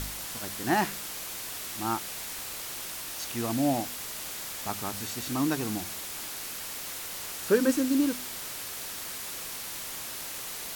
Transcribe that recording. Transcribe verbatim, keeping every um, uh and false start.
か言ってね、まあ地球はもう爆発してしまうんだけども、そういう目線で見る